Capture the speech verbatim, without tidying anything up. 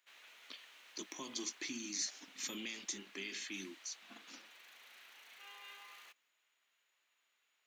The pods of peas ferment in bare fields.